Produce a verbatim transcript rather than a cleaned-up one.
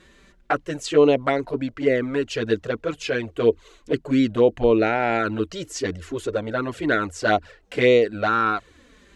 Attenzione a Banco B P M, c'è del tre per cento, e qui dopo la notizia diffusa da Milano Finanza che la